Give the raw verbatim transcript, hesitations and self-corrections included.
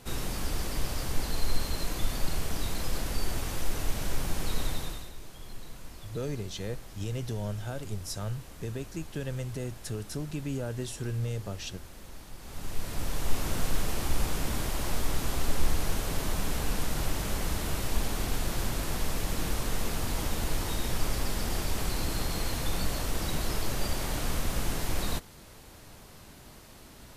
Böylece yeni doğan her insan bebeklik döneminde tırtıl gibi yerde sürünmeye başladı.